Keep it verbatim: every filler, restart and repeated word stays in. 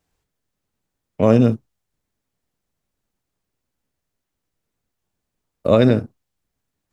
Aynen. Aynen.